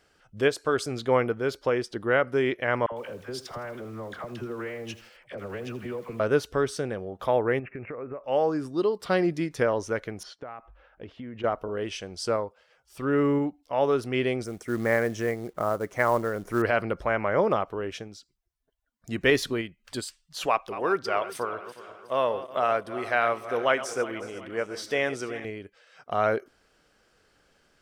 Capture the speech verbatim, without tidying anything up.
this person's going to this place to grab the ammo at this time, and they'll come to the range, and the range will be opened by this person, and we'll call range control. All these little tiny details that can stop a huge operation. So through all those meetings and through managing uh, the calendar and through having to plan my own operations, you basically just swap the words out for, oh, uh, do we have the lights that we need? Do we have the stands that we need? Uh,